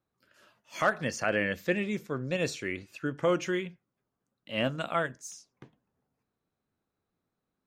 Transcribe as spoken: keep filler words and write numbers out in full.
Harkness had an affinity for ministry through poetry and the arts.